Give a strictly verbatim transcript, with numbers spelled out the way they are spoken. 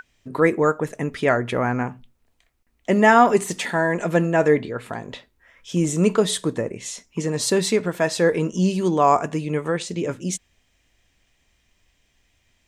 Great work with N P R, Joanna. And now it's the turn of another dear friend. He's Nikos Skouteris. He's an associate professor in E U law at the University of East.